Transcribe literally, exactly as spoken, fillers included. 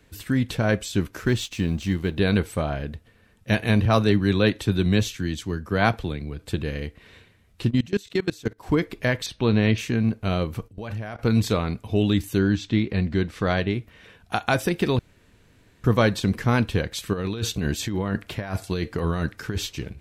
three types of Christians you've identified and, and how they relate to the mysteries we're grappling with today. Can you just give us a quick explanation of what happens on Holy Thursday and Good Friday? I, I think it'll provide some context for our listeners who aren't Catholic or aren't Christian.